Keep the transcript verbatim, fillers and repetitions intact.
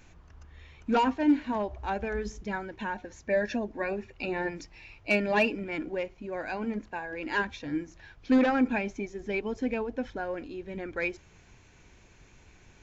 You often help others down the path of spiritual growth and enlightenment with your own inspiring actions. Pluto in Pisces is able to go with the flow and even embrace